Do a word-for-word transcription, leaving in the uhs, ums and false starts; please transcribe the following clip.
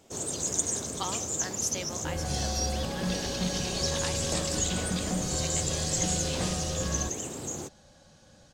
All unstable isotopes of helium can change into isotopes of helium, technetium, and helium.